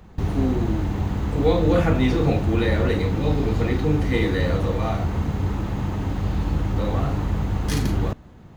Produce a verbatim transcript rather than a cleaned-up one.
กูกูว่ากูก็ทำดีสุดของกูแล้วอะไรเงี้ยกูว่ากูเป็นคนที่ทุ่มเทแล้วแต่ว่าแต่ว่า